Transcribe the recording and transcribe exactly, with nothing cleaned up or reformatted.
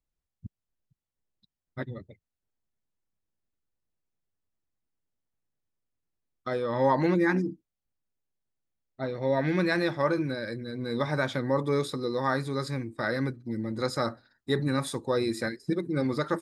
ايوه ايوه هو عموما يعني ايوه هو عموما يعني حوار ان ان ان الواحد عشان برضه يوصل للي هو عايزه لازم في ايام المدرسه يبني نفسه كويس، يعني سيبك من المذاكره